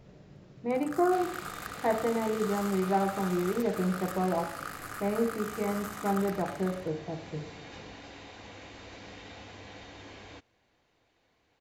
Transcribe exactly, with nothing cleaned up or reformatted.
Medical paternalism results from viewing the principle of beneficence from the doctor's perspective.